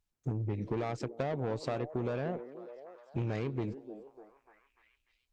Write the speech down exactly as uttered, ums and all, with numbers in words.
बिल्कुल आ सकता है, बहुत सारे कूलर हैं। नहीं, बिल्कुल।